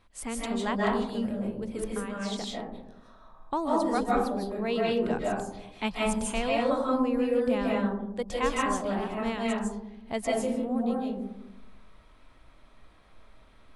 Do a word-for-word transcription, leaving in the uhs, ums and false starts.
Sancho lapped eagerly with his eyes shut. All his ruffles were grey with dust, and his tail hung wearily down the tassel at his mast, as if in mourning.